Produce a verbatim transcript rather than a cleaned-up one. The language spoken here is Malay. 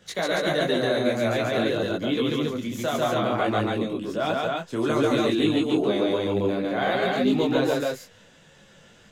Sekarang kita ada lagi saya lagi untuk bisa bahan-bahan untuk kita. Saya ulang lagi untuk yang menggunakan lima belas